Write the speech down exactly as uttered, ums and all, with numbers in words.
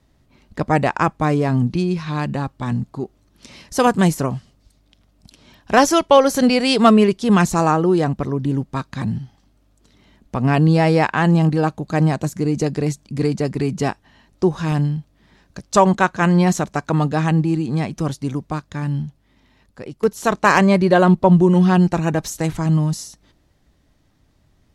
kepada apa yang di hadapanku. Sobat Maestro, Rasul Paulus sendiri memiliki masa lalu yang perlu dilupakan. Penganiayaan yang dilakukannya atas gereja-gereja Tuhan, kecongkakannya serta kemegahan dirinya itu harus dilupakan. Keikutsertaannya di dalam pembunuhan terhadap Stefanus,